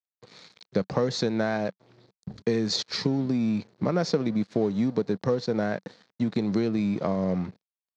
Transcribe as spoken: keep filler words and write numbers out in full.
the person that is truly, not necessarily before you, but the person that you can really um